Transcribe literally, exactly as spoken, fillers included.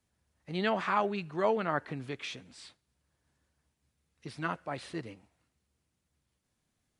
And you know how we grow in our convictions is not by sitting.